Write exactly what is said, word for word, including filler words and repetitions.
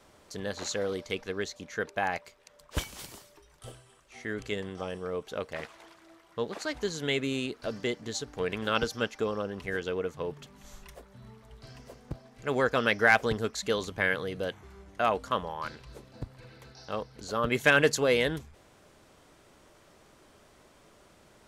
to necessarily take the risky trip back. Shuriken, vine ropes, okay. Well, it looks like this is maybe a bit disappointing. Not as much going on in here as I would have hoped. Gonna work on my grappling hook skills, apparently, but... Oh, come on. Oh, zombie found its way in.